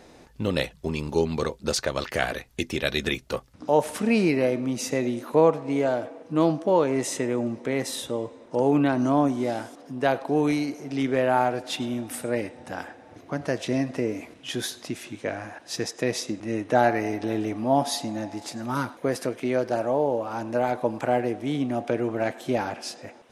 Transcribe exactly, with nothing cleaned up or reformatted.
Non è un ingombro da scavalcare e tirare dritto. Offrire misericordia non può essere un peso o una noia da cui liberarci in fretta. Quanta gente giustifica se stessi di dare l'elemosina, dicendo ma questo che io darò andrà a comprare vino per ubriacarsi.